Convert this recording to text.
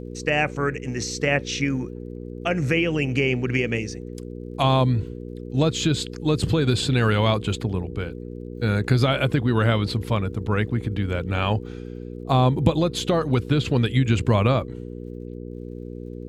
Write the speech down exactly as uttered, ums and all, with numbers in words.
Stafford in the statue unveiling game would be amazing. Um, let's just let's play this scenario out just a little bit, because uh, I, I think we were having some fun at the break. We could do that now, um, but let's start with this one that you just brought up.